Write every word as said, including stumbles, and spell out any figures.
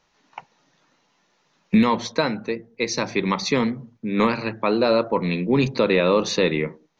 No obstante, esa afirmación no es respaldada por ningún historiador serio.